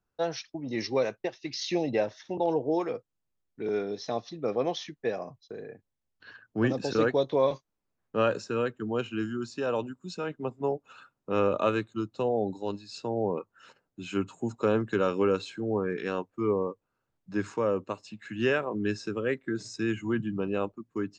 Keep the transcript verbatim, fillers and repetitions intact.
je trouve, il est joué à la perfection, il est à fond dans le rôle. Le... C'est un film bah, vraiment super. Hein. C'est... Oui, T'en as c'est pensé vrai. quoi, toi? Ouais, c'est vrai que moi je l'ai vu aussi. Alors du coup, c'est vrai que maintenant, euh, avec le temps, en grandissant, euh, je trouve quand même que la relation est, est un peu, euh, des fois, euh, particulière, mais c'est vrai que c'est joué d'une manière un peu poétique.